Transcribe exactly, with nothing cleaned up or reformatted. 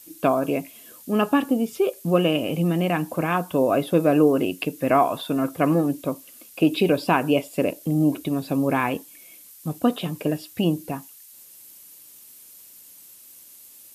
vittorie. Una parte di sé vuole rimanere ancorato ai suoi valori, che però sono al tramonto. Keiichiro sa di essere un ultimo samurai, ma poi c'è anche la spinta.